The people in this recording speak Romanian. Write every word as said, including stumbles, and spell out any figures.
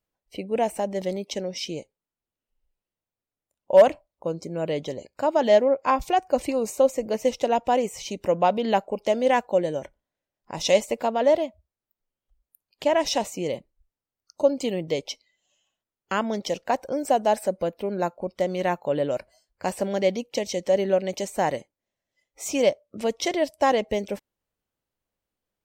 Figura sa a devenit cenușie. Or, continuă regele, cavalerul a aflat că fiul său se găsește la Paris și probabil la curtea miracolelor. Așa este, cavalere? Chiar așa, sire. Continui deci. Am încercat în zadar să pătrund la curtea miracolelor, ca să mă dedic cercetărilor necesare. Sire, vă cer iertare pentru